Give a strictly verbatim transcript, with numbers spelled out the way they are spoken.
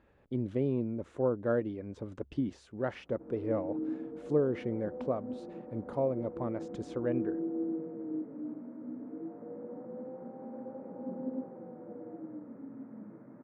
In vain the four guardians of the peace rushed up the hill, flourishing their clubs and calling upon us to surrender.